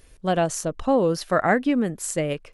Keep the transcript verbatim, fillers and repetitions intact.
Let us suppose, for argument's sake,